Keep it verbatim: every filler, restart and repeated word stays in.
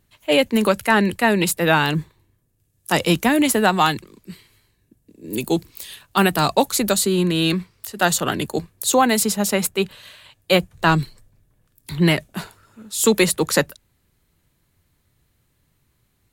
hei, että, niin kuin, että käynnistetään, tai ei käynnistetä, vaan niin kuin, annetaan oksitosiinia, se taisi olla niin kuin suonen sisäisesti, että ne supistukset